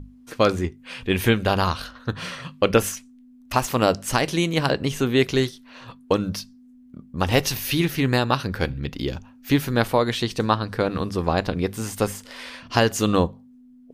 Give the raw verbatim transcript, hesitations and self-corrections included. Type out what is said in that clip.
quasi den Film danach. Und das passt von der Zeitlinie halt nicht so wirklich und man hätte viel, viel mehr machen können mit ihr. Viel, viel mehr Vorgeschichte machen können und so weiter. Und jetzt ist das halt so eine